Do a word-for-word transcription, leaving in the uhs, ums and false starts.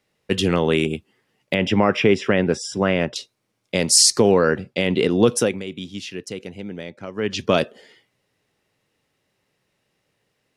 originally, and Jamar Chase ran the slant and scored, and it looked like maybe he should have taken him in man coverage, but